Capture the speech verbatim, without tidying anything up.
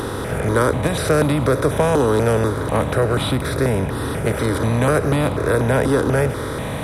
not this Sunday, but the following on October sixteenth. If you've not met, uh, not yet made